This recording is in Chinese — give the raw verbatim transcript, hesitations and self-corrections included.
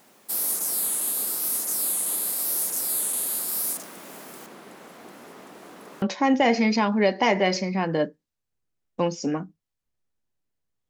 穿在身上或者戴在身上的东西吗？